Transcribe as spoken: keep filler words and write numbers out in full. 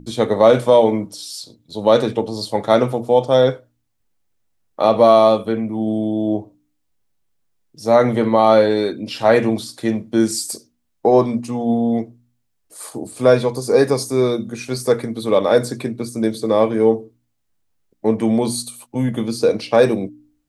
sicher Gewalt war und so weiter. Ich glaube, das ist von keinem vom Vorteil. Aber wenn du, sagen wir mal, ein Scheidungskind bist und du f- vielleicht auch das älteste Geschwisterkind bist oder ein Einzelkind bist in dem Szenario und du musst früh gewisse Entscheidungen